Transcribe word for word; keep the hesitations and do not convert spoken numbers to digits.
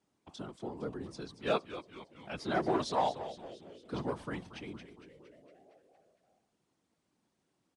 in a Fort Liberty and says, yep, that's an airborne assault, because we're afraid to change it.